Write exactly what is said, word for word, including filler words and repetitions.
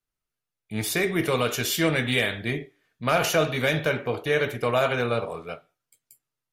In seguito alla cessione di Andy, Marshall diventa il portiere titolare della rosa.